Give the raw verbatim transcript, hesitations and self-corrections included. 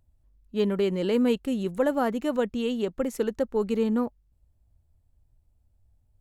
என்னுடைய நிலைமைக்கு இவ்வளவு அதிக வட்டியை எப்படி செலுத்தப் போகிறேனோ!